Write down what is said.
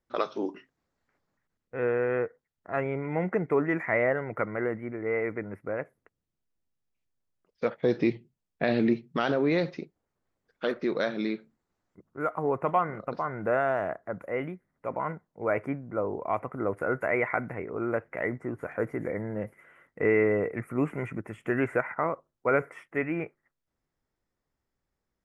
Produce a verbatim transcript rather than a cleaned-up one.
على طول. أه يعني ممكن تقولي الحياة المكملة دي اللي هي ايه بالنسبة لك؟ صحتي، اهلي، معنوياتي. صحتي واهلي. لا هو طبعا طبعا ده أبقالي طبعا، وأكيد لو أعتقد لو سألت أي حد هيقولك عيلتي وصحتي، لأن أه الفلوس مش بتشتري صحة ولا بتشتري